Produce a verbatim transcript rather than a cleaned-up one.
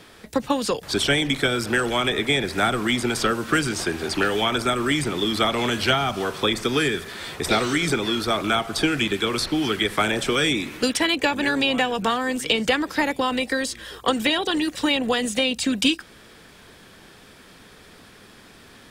proposal. It's a shame because marijuana, again, is not a reason to serve a prison sentence. Marijuana is not a reason to lose out on a job or a place to live. It's not a reason to lose out on an opportunity to go to school or get financial aid. Lieutenant Governor Mandela Barnes and Democratic lawmakers unveiled a new plan Wednesday to decrease